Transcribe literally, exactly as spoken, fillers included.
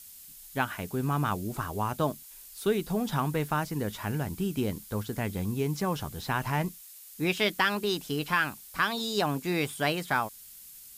让海龟妈妈无法挖洞，所以通常被发现的产卵地点都是在人烟较少的沙滩。于是当地提倡糖衣泳具随手，